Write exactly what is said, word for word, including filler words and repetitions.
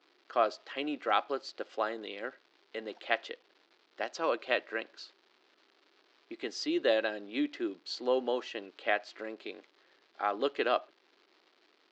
cause tiny droplets to fly in the air, and they catch it. That's how a cat drinks. You can see that on YouTube, slow motion cats drinking. Uh, look it up.